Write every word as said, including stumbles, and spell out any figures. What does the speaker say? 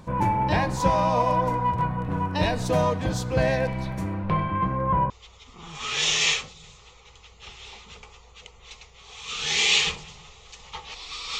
And so, and so to split.